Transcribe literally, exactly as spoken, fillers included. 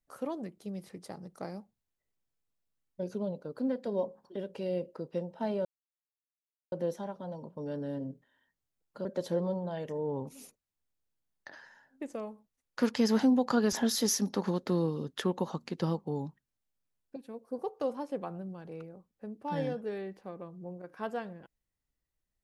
그런 느낌이 들지 않을까요? 네, 그러니까요. 근데 또 뭐 이렇게 그 뱀파이어들 살아가는 거 보면은 그럴 때 젊은 나이로 그죠? 그렇게 해서 행복하게 살 수 있으면 또 그것도 좋을 것 같기도 하고. 그죠? 그것도 사실 맞는 말이에요. 네. 뱀파이어들처럼 뭔가 가장